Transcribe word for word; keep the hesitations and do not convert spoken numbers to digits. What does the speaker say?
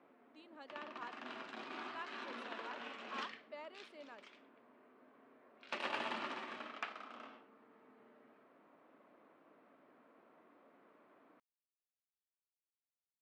तीन हजार हाथी, लाख घोड़सवार आ पैरे सेना छै।